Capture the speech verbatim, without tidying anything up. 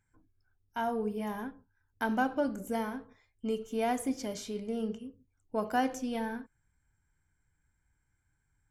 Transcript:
au ya, ambapo za ni kiasi cha shilingi wakati ya